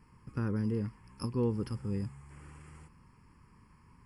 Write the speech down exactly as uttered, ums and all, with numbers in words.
about around here. I'll go over the top of here.